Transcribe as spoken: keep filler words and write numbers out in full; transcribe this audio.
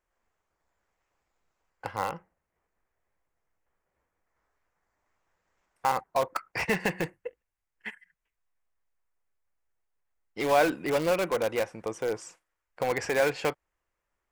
Ajá. Ah, ok. Igual, igual no lo recordarías, entonces, como que sería el shock.